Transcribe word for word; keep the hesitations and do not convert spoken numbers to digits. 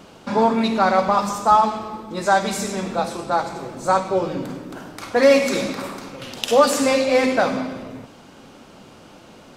Горный Карабах стал независимым государством, законным. Третье. После этого